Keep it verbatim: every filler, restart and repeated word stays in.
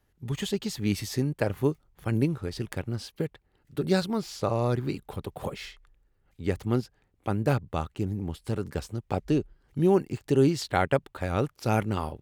بہٕ چھس أکس وی سی سٕنٛد طرفہٕ فنڈنگ حٲصل کرنس پیٹھ دنیاہس منٛز ساروٕے کھوتہٕ خوش یتھ منٛز پندہَ باقین ہٕنٛد مسترد گژھنہٕ پتہٕ میون اختراعی سٹارٹ اپ خیال ژارنہٕ آو۔